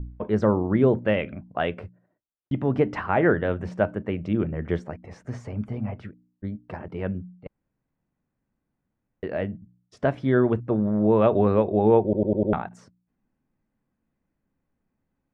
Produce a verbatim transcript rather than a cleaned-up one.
is a real thing. Like, people get tired of the stuff that they do, and they're just like, this is the same thing I do every goddamn day. I, stuff here with the what?